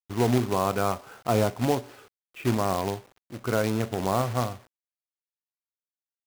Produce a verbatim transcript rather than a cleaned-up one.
zlomu zvládá a jak moc či málo Ukrajině pomáhá?